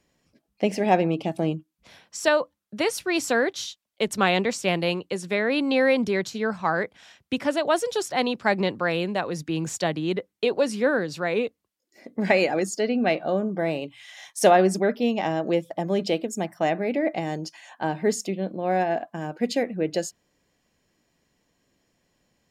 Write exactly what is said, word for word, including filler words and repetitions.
Thanks for having me, Kathleen. So this research, it's my understanding, is very near and dear to your heart because it wasn't just any pregnant brain that was being studied. It was yours, right? Right. I was studying my own brain. So I was working uh, with Emily Jacobs, my collaborator, and uh, her student, Laura uh, Pritchard, who had just